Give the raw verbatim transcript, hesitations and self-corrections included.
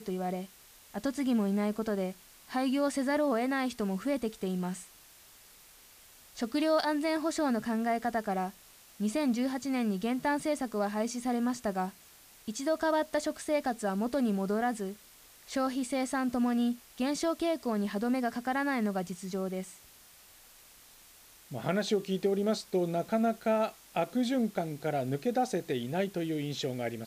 と言われ、後継ぎもいないことで廃業せざるを得ない人も増えてきています。食料安全保障の考え方からにせんじゅうはちねんに減反政策は廃止されましたが、一度変わった食生活は元に戻らず、消費生産ともに減少傾向に歯止めがかからないのが実情です。話を聞いておりますと、なかなか悪循環から抜け出せていないという印象があります。